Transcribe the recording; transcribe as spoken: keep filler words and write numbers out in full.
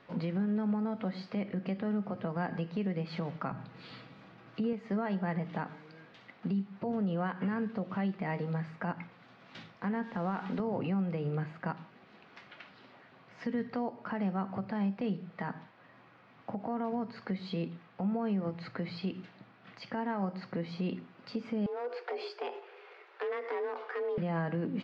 自分のものとして受け取ることができるでしょうか。イエスは言われた。律法には何と書いてありますか。あなたはどう読んでいますか。すると彼は答えて言った。心を尽くし、思いを尽くし、力を尽くし、知性を尽くして、あなたの神である